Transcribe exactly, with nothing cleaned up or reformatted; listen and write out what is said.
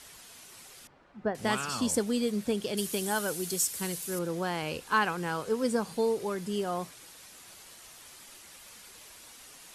But that's, wow. She said, we didn't think anything of it. We just kind of threw it away. I don't know. It was a whole ordeal.